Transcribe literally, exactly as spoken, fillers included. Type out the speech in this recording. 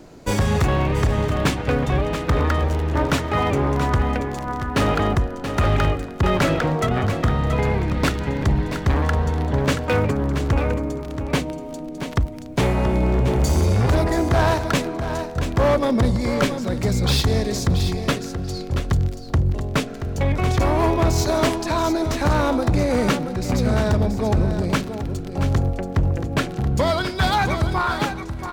My years, I guess I shedded some shit. Told myself time and time again, this time I'm gonna win. But another fight,